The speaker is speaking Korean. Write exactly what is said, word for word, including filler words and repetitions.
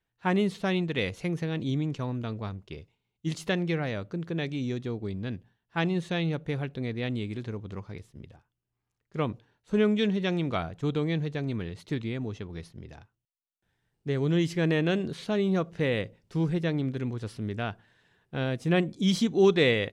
한인 수산인들의 생생한 이민 경험담과 함께 일치 단결하여 끈끈하게 이어져 오고 있는 한인 수산인협회 활동에 대한 얘기를 들어보도록 하겠습니다. 그럼 손영준 회장님과 조동현 회장님을 스튜디오에 모셔보겠습니다. 네, 오늘 이 시간에는 수산인협회 두 회장님들을 모셨습니다. 어, 지난 이십오 대